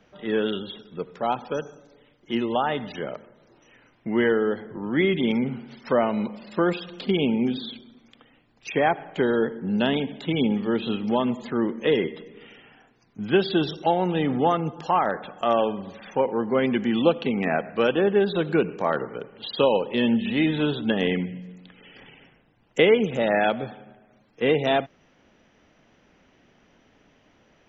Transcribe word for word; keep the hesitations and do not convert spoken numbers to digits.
is the prophet Elijah. We're reading from First Kings chapter nineteen, verses one through eight. This is only one part of what we're going to be looking at, but it is a good part of it. So, in Jesus' name, Ahab, Ahab